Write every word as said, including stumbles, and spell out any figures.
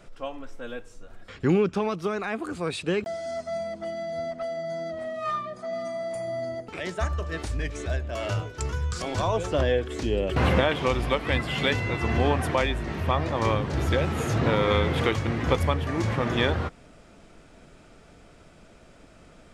Tom ist der Letzte. Junge, Tom hat so ein einfaches Versteck. Ey, sag doch jetzt nichts, Alter. Komm raus da jetzt hier. Ja, ich Leute, es läuft gar nicht so schlecht. Also Mo und Spidey sind gefangen, aber bis jetzt, äh, ich glaube, ich bin über zwanzig Minuten schon hier.